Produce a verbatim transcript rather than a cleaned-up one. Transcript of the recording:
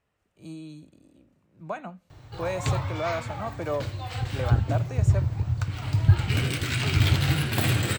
Y bueno, puede ser que lo hagas o no, pero levantarte y hacer